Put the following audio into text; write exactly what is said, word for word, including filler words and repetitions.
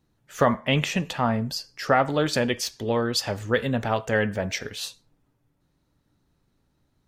From ancient times, travelers and explorers have written about their adventures.